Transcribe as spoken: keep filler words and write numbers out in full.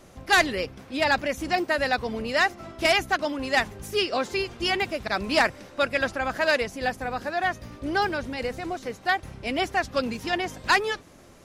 Alcalde y a la presidenta de la comunidad que esta comunidad sí o sí tiene que cambiar, porque los trabajadores y las trabajadoras no nos merecemos estar en estas condiciones año